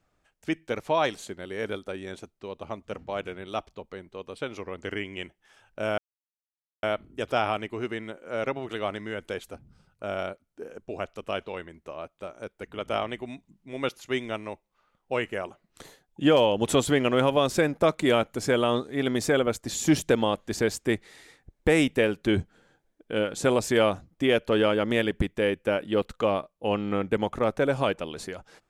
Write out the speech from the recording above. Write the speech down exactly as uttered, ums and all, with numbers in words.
Twitter Filesin, eli edeltäjiensä tuota Hunter Bidenin laptopin tuota sensurointiringin. Ää, ja tämähän on niin kuin hyvin republikaanimyönteistä ää, puhetta tai toimintaa, että, että kyllä tämä on niin kuin mun mielestä swingannut oikealla. Joo, mutta se on swingannut ihan vaan sen takia, että siellä on ilmiselvästi systemaattisesti peitelty sellaisia tietoja ja mielipiteitä, jotka on demokraateille haitallisia.